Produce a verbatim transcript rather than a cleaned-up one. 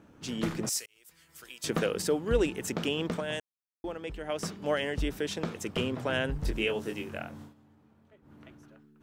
you can save for each of those. So really, it's a game plan. If you want to make your house more energy efficient, it's a game plan to be able to do that.